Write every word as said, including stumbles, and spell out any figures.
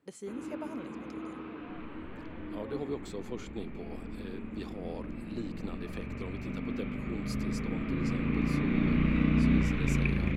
medicinska behandlingsmetoder? Ja, det har vi också forskning på. Vi har liknande effekter. Om vi tittar på depressionstillstånd till exempel så, så visar det sig att